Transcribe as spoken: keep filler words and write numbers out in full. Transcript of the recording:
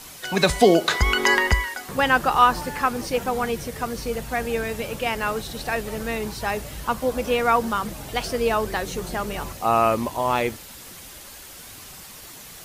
with a fork. When I got asked to come and see if I wanted to come and see the premiere of it again, I was just over the moon. So I brought my dear old mum. Less of the old though, she'll tell me off. Um, I've